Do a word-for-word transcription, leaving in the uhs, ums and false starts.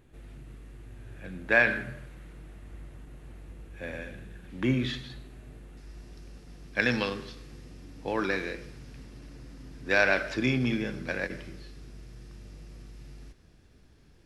And then uh, beasts, animals, four-legged. There are three million varieties.